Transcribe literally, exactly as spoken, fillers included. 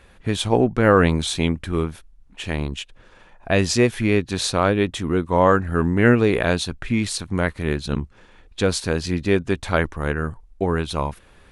His whole bearing seemed to have changed, as if he had decided to regard her merely as a piece of mechanism, just as he did the typewriter or his office.